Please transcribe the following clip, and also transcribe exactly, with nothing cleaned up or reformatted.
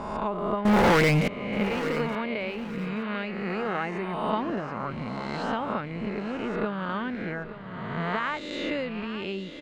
Although recording. Basically, one day you might realize that your phone doesn't work anymore. Your cell phone. What is going on here? That should be a